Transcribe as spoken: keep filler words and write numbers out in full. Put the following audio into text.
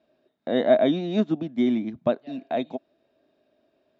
I I I used to be daily, but it I